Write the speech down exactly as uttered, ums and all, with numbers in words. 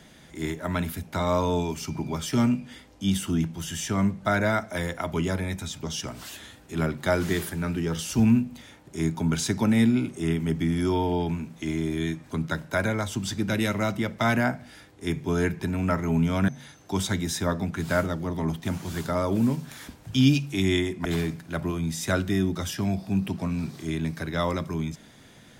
eh, ha manifestado su preocupación y su disposición para eh, apoyar en esta situación. El alcalde Fernando Yarzún, eh, conversé con él, eh, me pidió eh, contactar a la subsecretaria Arratia para eh, poder tener una reunión, cosa que se va a concretar de acuerdo a los tiempos de cada uno, y eh, eh, la provincial de educación junto con eh, el encargado de la provincia